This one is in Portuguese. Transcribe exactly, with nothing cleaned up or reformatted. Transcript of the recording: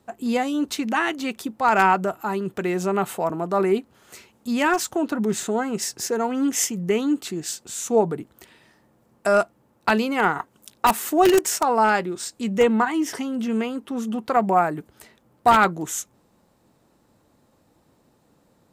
e a entidade equiparada à empresa na forma da lei, e as contribuições serão incidentes sobre uh, a linha A, a folha de salários e demais rendimentos do trabalho pagos